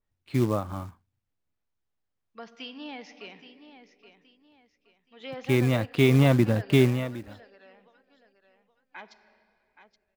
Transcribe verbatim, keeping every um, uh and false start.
Cuba, हाँ। बस तीन ही है इसके? मुझे ऐसा केन्या, लगा केन्या क्यूबा भी क्यों था, लग रहा केन्या भी है? था। अच्छा।